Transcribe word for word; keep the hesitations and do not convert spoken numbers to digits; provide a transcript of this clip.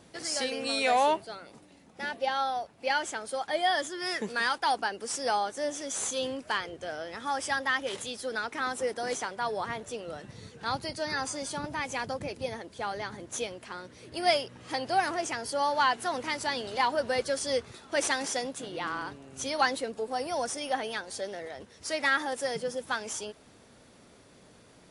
就是一个柠檬的形状。大家不要不要想说，哎呀，是不是买到盗版？不是哦，这是新版的。然后希望大家可以记住，然后看到这个都会想到我和静伦。然后最重要的是，希望大家都可以变得很漂亮、很健康。因为很多人会想说，哇，这种碳酸饮料会不会就是会伤身体啊？其实完全不会，因为我是一个很养生的人，所以大家喝这个就是放心。